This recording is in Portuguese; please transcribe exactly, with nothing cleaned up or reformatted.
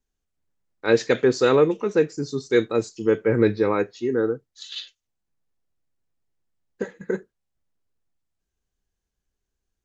Acho que a pessoa ela não consegue se sustentar se tiver perna de gelatina, né?